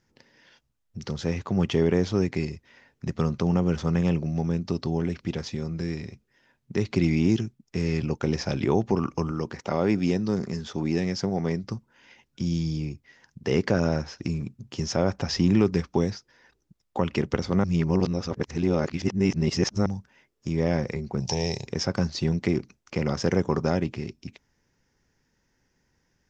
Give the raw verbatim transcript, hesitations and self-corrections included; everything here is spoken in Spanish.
Entonces es como chévere eso de que de pronto una persona en algún momento tuvo la inspiración de, de escribir eh, lo que le salió por, o lo que estaba viviendo en, en su vida en ese momento y décadas y quién sabe hasta siglos después, cualquier persona mismo lo anda sobre el aquí Disney Sésamo y vea, encuentre esa canción que, que lo hace recordar y que, y